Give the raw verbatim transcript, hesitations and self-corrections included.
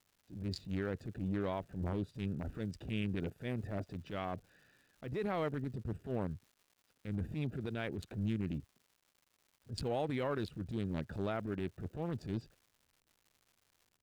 this year. I took a year off from hosting. My friends came, did a fantastic job. I did, however, get to perform, and the theme for the night was community. And so all the artists were doing like collaborative performances.